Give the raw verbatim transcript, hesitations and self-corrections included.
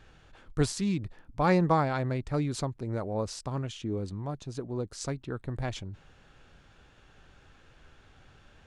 Proceed. By and by I may tell you something that will astonish you as much as it will excite your compassion.